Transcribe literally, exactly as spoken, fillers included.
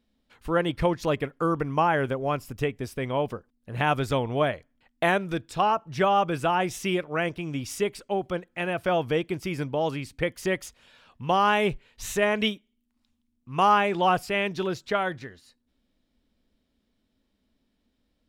for any coach like an Urban Meyer that wants to take this thing over and have his own way. And the top job, as I see it, ranking the six open N F L vacancies in Ballsy's Pick Six, my Sandy, my Los Angeles Chargers.